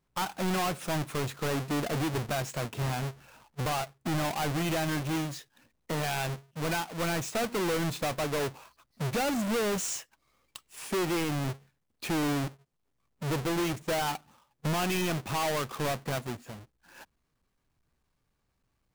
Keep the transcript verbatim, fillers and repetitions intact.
I, you know, I flunked first grade, dude. I did the best I can, but you know, I read energies, and when I when I start to learn stuff, I go, does this fit in to the belief that money and power corrupt everything?